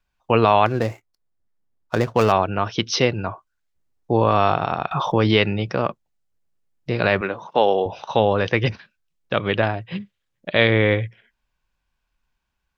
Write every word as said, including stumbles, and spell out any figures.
ครัวร้อนเลยเขาเรียกครัวร้อนเนาะคิทเช่นเนาะครัวครัวเย็นนี่ก็เรียกอะไรไปเลยโคโคอะไรสักอย่างจำไม่ได้เออ